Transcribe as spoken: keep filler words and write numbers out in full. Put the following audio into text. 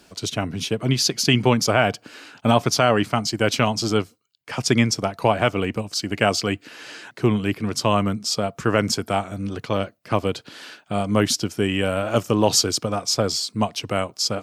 Championship, only sixteen points ahead, and AlphaTauri fancied their chances of cutting into that quite heavily, but obviously the Gasly coolant leak and retirements uh, prevented that, and Leclerc covered uh, most of the uh, of the losses. But that says much about uh,